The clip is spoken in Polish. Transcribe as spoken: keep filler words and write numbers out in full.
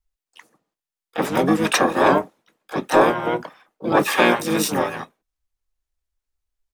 Pewnego wieczora, po domu, ułatwiając wyznania.